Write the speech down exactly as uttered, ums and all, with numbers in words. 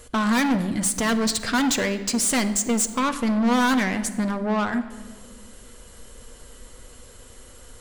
A harmony established contrary to sense is often more onerous than a war.